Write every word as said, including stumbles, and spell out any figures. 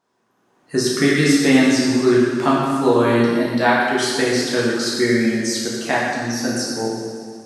His previous bands included Punk Floyd and Doctor Spacetoad Experience with Captain Sensible.